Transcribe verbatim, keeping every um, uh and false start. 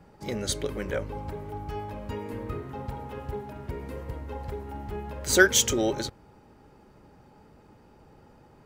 in the split window. The search tool is